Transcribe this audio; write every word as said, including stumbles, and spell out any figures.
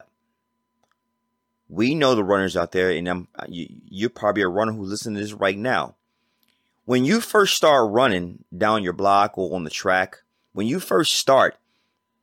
we know the runners out there, and I'm, you, you're probably a runner who's listening to this right now. When you first start running down your block or on the track, when you first start,